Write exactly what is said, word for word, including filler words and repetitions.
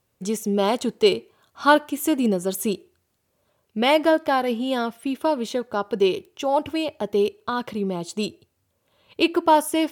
ਜਿਸ ਮੈਚ ਉੱਤੇ ਹਰ ਕਿਸੇ ਦੀ ਨਜ਼ਰ ਸੀ। ਮੈਂ ਗੱਲ ਕਰ ਰਹੀ ਹਾਂ ਫੀਫਾ ਵਿਸ਼ਵ ਕੱਪ ਦੇ ਚੌਂਹਠਵੇਂ ਅਤੇ ਆਖਰੀ ਮੈਚ ਦੀ। ਇੱਕ ਪਾਸੇ